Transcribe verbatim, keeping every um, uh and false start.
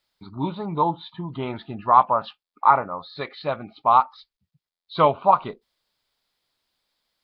Losing those two games can drop us, I don't know, six, seven spots. So fuck it.